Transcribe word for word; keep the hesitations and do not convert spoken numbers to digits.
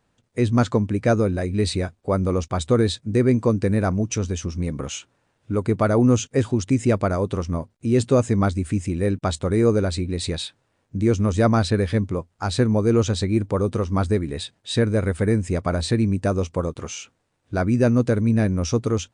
Es más complicado en la iglesia cuando los pastores deben contener a muchos de sus miembros. Lo que para unos es justicia para otros no, y esto hace más difícil el pastoreo de las iglesias. Dios nos llama a ser ejemplo, a ser modelos a seguir por otros más débiles, ser de referencia para ser imitados por otros. La vida no termina en nosotros,